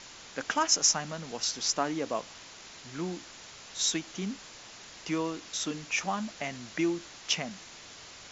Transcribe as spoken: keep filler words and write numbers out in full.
The class assignment was to study about Lu Suitin, Teo Soon Chuan, and Bill Chen.